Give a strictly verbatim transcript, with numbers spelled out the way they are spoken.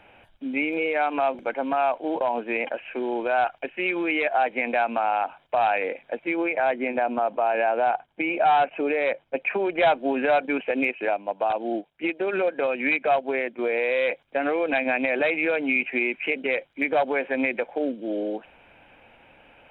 ဒီနေရာမှာပထမဦးအောင်စင်အဆိုကအစည်းအဝေးရဲ့ agenda မှာပါတယ်အစည်းအဝေး agenda မှာပါတာက ပီ အာ ဆိုတဲ့အချို့ကြကိုစားပြုစနစ်ဆိုတာမပါဘူးပြည်သူ့လွှတ်တော်ရွေးကောက်ပွဲအတွက်ကျွန်တော်တို့နိုင်ငံနဲ့လိုက်လျောညီထွေဖြစ်တဲ့ရွေးကောက်ပွဲစနစ်တစ်ခုကို